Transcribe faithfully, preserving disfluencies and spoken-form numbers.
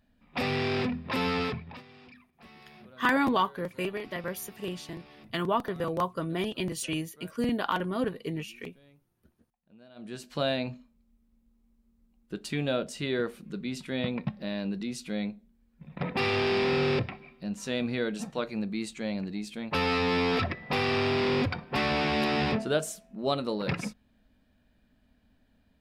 Hiram Walker favored diversification, and Walkerville welcomed many industries, including the automotive industry. And then I'm just playing the two notes here, the B string and the D string. And same here, just plucking the B string and the D string. So that's one of the licks.